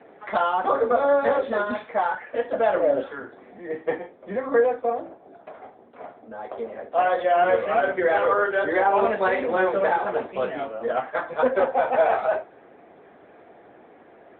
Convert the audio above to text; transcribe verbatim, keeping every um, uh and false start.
Cock. Talk about that's not cock. It's a better one. You never heard that song? No, I can't. I can't. Uh, yeah, I, I've never heard that. You're out of playing alone with that one. Yeah.